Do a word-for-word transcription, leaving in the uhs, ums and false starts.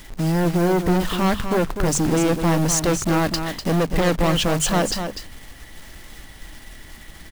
There will be hot work presently, if I mistake not, in the Père Blanchard's hut.